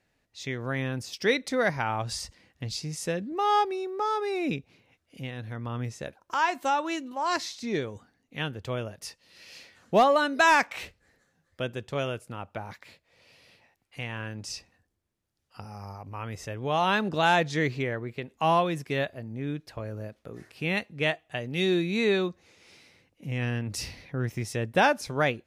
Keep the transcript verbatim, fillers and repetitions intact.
She ran straight to her house and she said, "Mommy, Mommy." And her mommy said, "I thought we'd lost you and the toilet." "Well, I'm back," but the toilet's not back. And uh, mommy said, "Well, I'm glad you're here. We can always get a new toilet, but we can't get a new you." And Ruthie said, "That's right.